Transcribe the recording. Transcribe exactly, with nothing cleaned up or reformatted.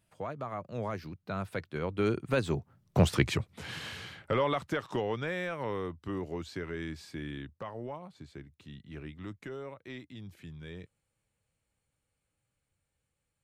Froid, et ben, on rajoute un facteur de vasoconstriction. Alors l'artère coronaire euh, peut resserrer ses parois, c'est celle qui irrigue le cœur, et in fine